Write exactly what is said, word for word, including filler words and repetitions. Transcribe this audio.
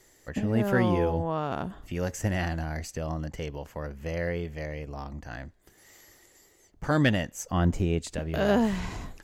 Fortunately Ew. for you, Felix and Anna are still on the table for a very, very long time. Permanence on T H W F. Ugh.